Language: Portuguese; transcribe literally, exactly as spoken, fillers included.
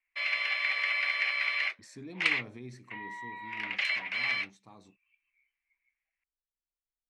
E você lembra uma vez que começou a vir uns quadrados, uns tazos